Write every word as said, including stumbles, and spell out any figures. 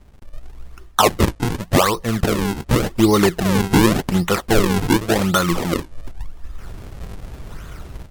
Ha participado en revistas y boletines de distintas provincias de Andalucía.